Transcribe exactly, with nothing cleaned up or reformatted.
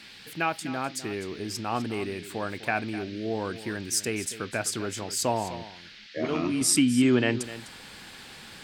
If Naatu Naatu is nominated for an Academy Award here in the States for Best Original Song, will we see you in N T